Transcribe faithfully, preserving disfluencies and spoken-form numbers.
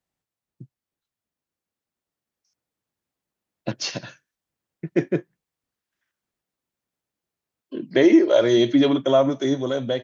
अच्छा। नहीं, अरे एपीजे अब्दुल कलाम ने तो यही बोला है, मैं